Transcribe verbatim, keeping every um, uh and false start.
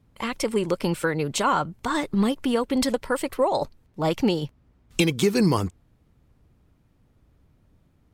actively looking for a new job, but might be open to the perfect role, like me. In a given month,